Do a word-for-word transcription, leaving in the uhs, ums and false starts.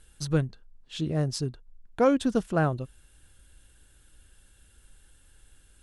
"Husband," she answered, "go to the flounder."